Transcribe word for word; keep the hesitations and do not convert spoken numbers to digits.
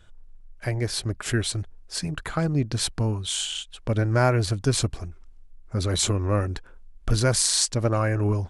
Angus MacPherson seemed kindly disposed, but in matters of discipline, as I soon learned, possessed of an iron will.